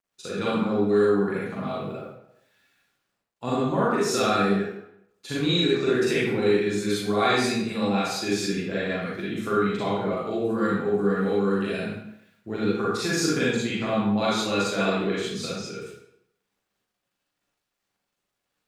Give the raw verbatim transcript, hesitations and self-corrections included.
So I don't know where we're going to come out of that. On the market side, to me, the clear takeaway is this rising inelasticity dynamic that you've heard me talk about over and over and over again, where the participants become much less valuation sensitive.